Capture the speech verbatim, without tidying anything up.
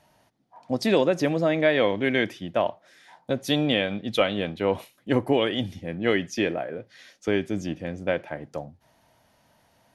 我记得我在节目上应该有略略提到，那今年一转眼就又过了一年，又一届来了，所以这几天是在台东。